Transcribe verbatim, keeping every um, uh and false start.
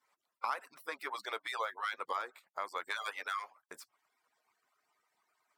I didn't think it was going to be like riding a bike. I was like, yeah, you know, it's